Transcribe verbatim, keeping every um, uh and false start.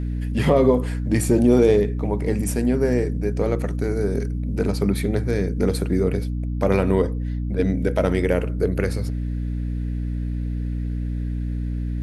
Yo hago diseño de, como que el diseño de, de toda la parte de, de las soluciones de, de los servidores para la nube, de, de- para migrar de empresas.